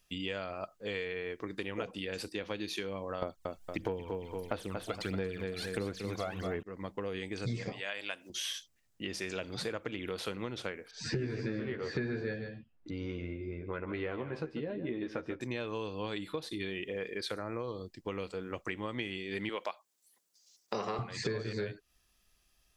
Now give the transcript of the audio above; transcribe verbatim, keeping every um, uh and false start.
tía, eh, porque tenía una tía, esa tía falleció ahora, tipo, tipo hace una cuestión de, de, de creo que cinco años, pero me acuerdo bien que esa tía vivía en Lanús, y ese Lanús era peligroso en Buenos Aires. Sí, sí, sí, sí, sí, sí. Y bueno, me llevaba con esa tía, y esa tía tenía dos, dos hijos, y eh, esos eran los, tipo, los, los primos de mi, de mi papá. Ajá, sí, sí, sí.